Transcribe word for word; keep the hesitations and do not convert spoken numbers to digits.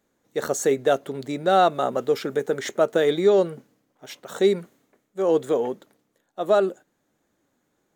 יחסי דת ומדינה, מעמדו של בית המשפט העליון, השטחים ועוד ועוד. אבל